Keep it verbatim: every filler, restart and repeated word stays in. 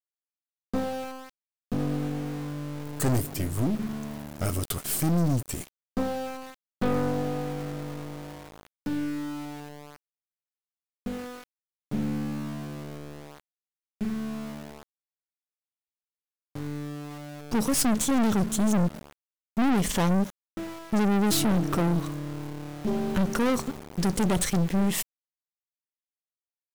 Connectez-vous à votre féminité. Pour ressentir l'érotisme, nous les femmes, nous avons reçu un corps, un corps doté d'attributs